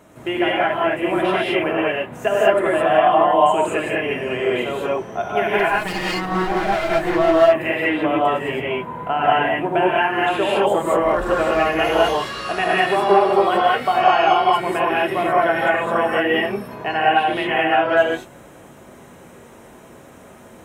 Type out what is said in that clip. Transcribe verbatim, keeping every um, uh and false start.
big icon, you want to share with it, sell it everywhere, so all sorts of things. So, you know, you have to love Disney, love Disney, and we're back on the show for the level, and then we're all like by a lot more messages from our guys in, and as you may have others.